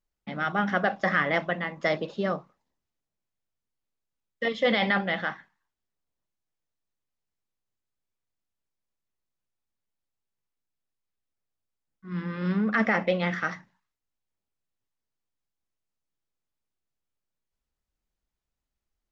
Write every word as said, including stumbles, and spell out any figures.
ไหนมาบ้างคะแบบจะหาแรงบันดาลใจไปเที่ยวช่วยช่วยแนะนำหน่อยค่ะอืมอากาศเป็นไงคะ